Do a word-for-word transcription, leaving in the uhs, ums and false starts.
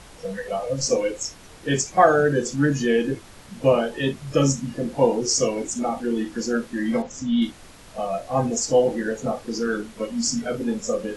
underground. So it's it's hard, it's rigid, but it does decompose, so it's not really preserved here. You don't see uh, on the skull here, it's not preserved, but you see evidence of it